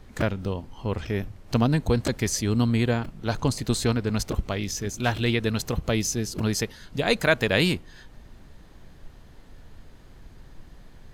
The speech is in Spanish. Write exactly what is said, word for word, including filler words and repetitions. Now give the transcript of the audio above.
Ricardo, Jorge, tomando en cuenta que si uno mira las constituciones de nuestros países, las leyes de nuestros países, uno dice, ya hay cráter ahí.